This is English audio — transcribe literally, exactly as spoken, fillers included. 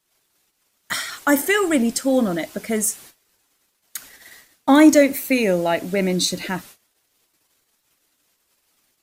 I feel really torn on it because I don't feel like women should have